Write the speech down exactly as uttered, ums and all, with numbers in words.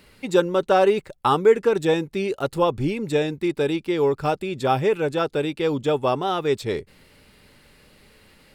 જન્મતારીખ આંબેડકર જયંતી અથવા ભીમ જયંતી તરીકે ઓળખાતી જાહેર રજા તરીકે ઉજવવામાં આવે છે.